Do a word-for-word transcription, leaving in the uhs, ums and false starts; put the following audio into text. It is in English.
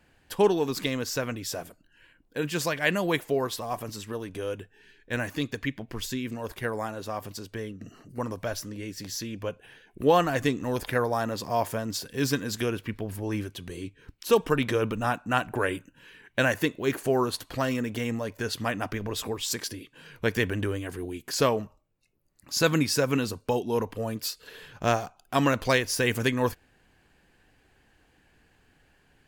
Total of this game is seventy-seven. And it's just like, I know Wake Forest offense is really good, and I think that people perceive North Carolina's offense as being one of the best in the A C C, but one, I think North Carolina's offense isn't as good as people believe it to be. Still pretty good, but not not great. And I think Wake Forest playing in a game like this might not be able to score sixty like they've been doing every week. So seventy-seven is a boatload of points. Uh, I'm going to play it safe. I think North